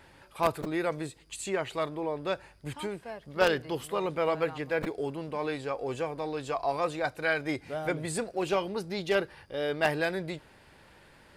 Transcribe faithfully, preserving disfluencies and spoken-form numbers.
Xatırlayıram, biz kiçik yaşlarında olanda bütün bəli, dostlarla bərabər gedərdik, odun dalıca, ocaq dalıca, ağac gətirərdik və bizim ocağımız digər e, məhəllənin digər